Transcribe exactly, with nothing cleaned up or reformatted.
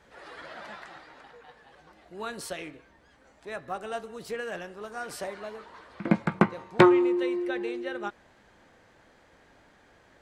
one side तुझ्या बगलात गुचिड झाल्या तुला का साईड लागत त्या पोरीने तर इतका डेंजर